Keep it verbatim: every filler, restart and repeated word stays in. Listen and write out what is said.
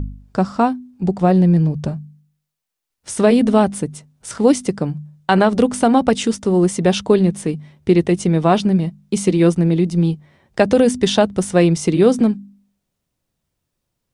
Каха, буквально минута. В свои двадцать с хвостиком она вдруг сама почувствовала себя школьницей перед этими важными и серьезными людьми, которые спешат по своим серьезным